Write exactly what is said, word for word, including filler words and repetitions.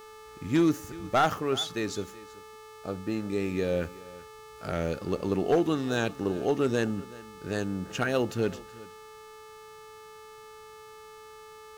youth, Bachrus, days of of being a, uh, uh, a little older than that, a little older than than childhood.